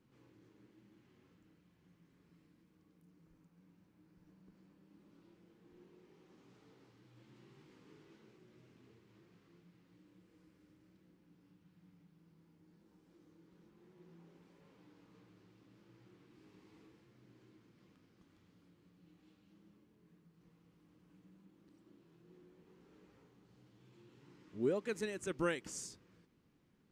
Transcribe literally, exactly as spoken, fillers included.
Wilkinson hits the brakes.